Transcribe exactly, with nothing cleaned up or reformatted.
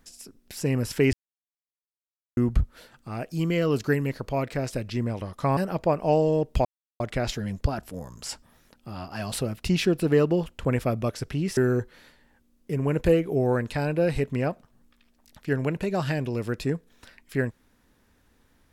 Same as Facebook. Uh, email is grainmakerpodcast at gmail dot com and up on all podcast streaming platforms. Uh, I also have t-shirts available, twenty-five bucks a piece. If you're in Winnipeg or in Canada, hit me up. If you're in Winnipeg, I'll hand deliver it to you. If you're in